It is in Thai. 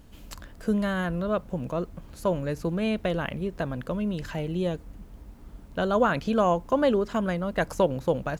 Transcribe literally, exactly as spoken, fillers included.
คืองานแล้วแบบผมก็ส่งเรซูเม่ไปหลายที่แต่มันก็ไม่มีใครเรียกแล้วระหว่างที่รอก็ไม่รู้ทำอะไรนอกจากส่งส่งไป